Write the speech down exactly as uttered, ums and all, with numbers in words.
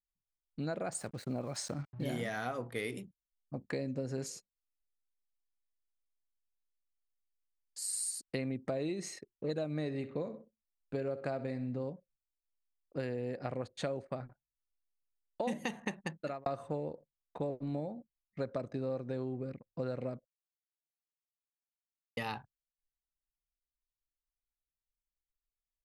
Una raza, pues una raza. Ya. Ya, ok. Ok, entonces, s- en mi país era médico, pero acá vendo eh, arroz chaufa. O trabajo como repartidor de Uber o de Rap. Ya.